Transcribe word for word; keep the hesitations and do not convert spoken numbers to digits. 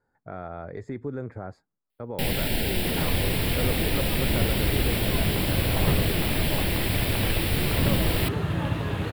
เอ่อเอซี่พูดเรื่อง trust เขาบอกว่าแบบเราเราพูดเราพูดกันเราจะพูดเรื่องอะไร